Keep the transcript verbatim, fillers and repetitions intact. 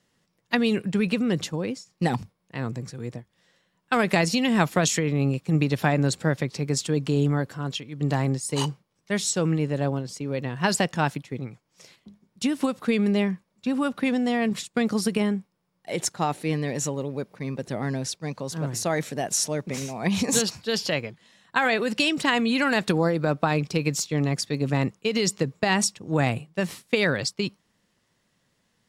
I mean, do we give them a choice? No. I don't think so either. All right, guys, you know how frustrating it can be to find those perfect tickets to a game or a concert you've been dying to see? There's so many that I want to see right now. How's that coffee treating you? Do you have whipped cream in there? Do you have whipped cream in there and sprinkles again? It's coffee and there is a little whipped cream, but there are no sprinkles. All but right. Sorry for that slurping noise. just, just checking. All right, with Game Time, you don't have to worry about buying tickets to your next big event. It is the best way, the fairest, the